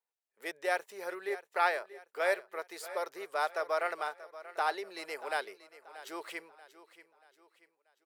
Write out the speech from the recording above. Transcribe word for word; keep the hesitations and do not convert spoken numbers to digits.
विद्यार्थीहरूले प्राय गैर प्रतिस्पर्धी वातावरणमा तालिम लिने हुनाले जोखिम